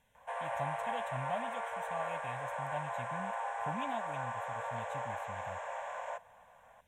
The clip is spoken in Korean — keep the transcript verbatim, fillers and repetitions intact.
이 검찰의 전방위적 수사에 대해서 상당히 지금 고민하고 있는 것으로 전해지고 있습니다.